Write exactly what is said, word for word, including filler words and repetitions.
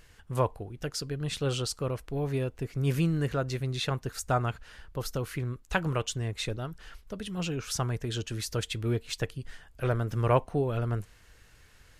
wokół. I tak sobie myślę, że skoro w połowie tych niewinnych lat dziewięćdziesiątych w Stanach powstał film tak mroczny jak siedem, to być może już w samej tej rzeczywistości był jakiś taki element mroku, element